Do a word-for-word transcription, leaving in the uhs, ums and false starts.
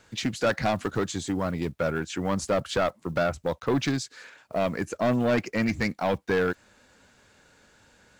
Hoops dot com for coaches who want to get better. It's your one-stop shop for basketball coaches. Um, it's unlike anything out there.